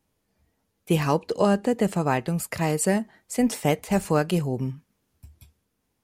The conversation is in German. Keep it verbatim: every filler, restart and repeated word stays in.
Die Hauptorte der Verwaltungskreise sind fett hervorgehoben.